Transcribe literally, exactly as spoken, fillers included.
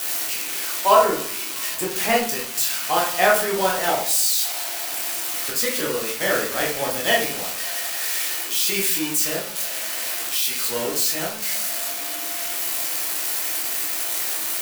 utterly dependent on everyone else, particularly Mary, right, more than anyone. She feeds him, she clothes him,